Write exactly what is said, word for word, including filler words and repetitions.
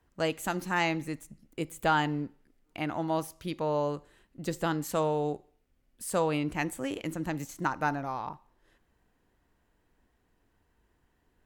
Like sometimes it's it's done and almost people just done so so intensely, and sometimes it's not done at all.